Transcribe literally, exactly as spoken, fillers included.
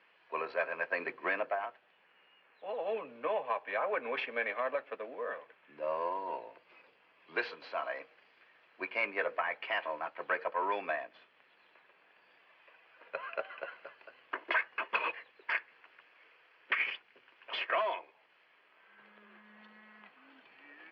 Well, is that anything to grin about? Oh, oh, no, Hoppy. I wouldn't wish him any hard luck for the world. No. Listen, Sonny. We came here to buy cattle, not to break up a romance. Strong.